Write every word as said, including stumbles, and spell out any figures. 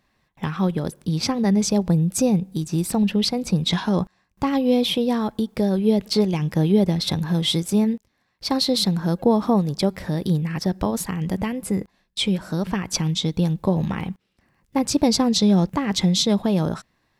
然后有以上的那些文件以及送出申请之后，大约需要一个月至两个月的审核时间。像是审核过后，你就可以拿着 B O S A N 的单子去合法强值店购买。那基本上只有大城市会有